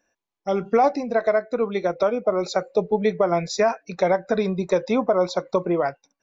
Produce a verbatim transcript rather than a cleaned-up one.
El pla tindrà caràcter obligatori per al sector públic valencià i caràcter indicatiu per al sector privat.